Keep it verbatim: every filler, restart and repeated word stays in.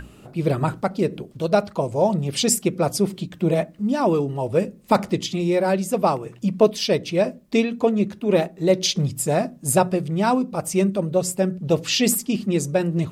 i w ramach pakietu. Dodatkowo nie wszystkie placówki, które miały umowy, faktycznie je realizowały. I po trzecie, tylko niektóre lecznice zapewniały pacjentom dostęp do wszystkich niezbędnych